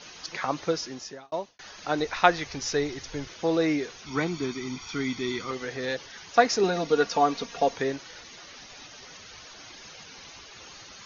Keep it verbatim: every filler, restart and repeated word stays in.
campus in Seattle, and it, as you can see, it's been fully rendered in three D over here. It takes a little bit of time to pop in.